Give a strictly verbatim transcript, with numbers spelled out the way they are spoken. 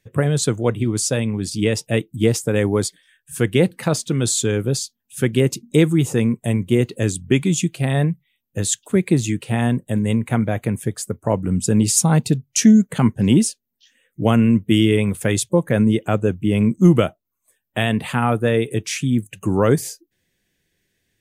The premise of what he was saying was yes, uh, yesterday was forget customer service, forget everything and get as big as you can, as quick as you can, and then come back and fix the problems. And he cited two companies, one being Facebook and the other being Uber, and how they achieved growth